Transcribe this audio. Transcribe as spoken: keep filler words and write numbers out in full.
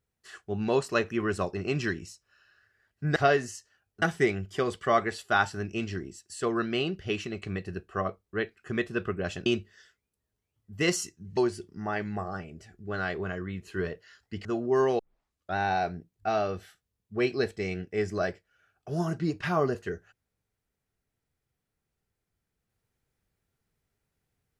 will most likely result in injuries. Because nothing kills progress faster than injuries. So remain patient and commit to the pro commit to the progression. I mean, this blows my mind when I when I read through it, because the world um, of weightlifting is like, I want to be a powerlifter.